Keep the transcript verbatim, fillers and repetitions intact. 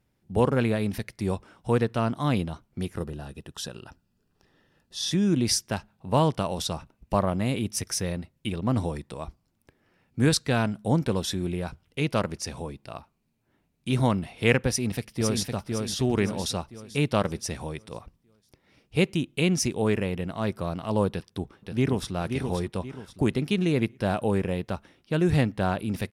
Borrelia-infektio hoidetaan aina mikrobilääkityksellä. Syylistä valtaosa paranee itsekseen ilman hoitoa. Myöskään ontelosyyliä ei tarvitse hoitaa. Ihon herpesinfektioista suurin osa ei tarvitse hoitoa. Heti ensioireiden aikaan aloitettu viruslääkehoito kuitenkin lievittää oireita ja lyhentää infektioiden